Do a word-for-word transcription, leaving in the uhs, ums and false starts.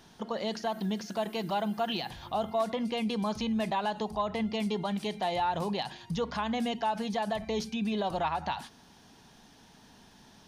को एक साथ मिक्स करके गर्म कर लिया और कॉटन कैंडी मशीन में डाला तो कॉटन कैंडी बनके तैयार हो गया, जो खाने में काफी ज्यादा टेस्टी भी लग रहा था।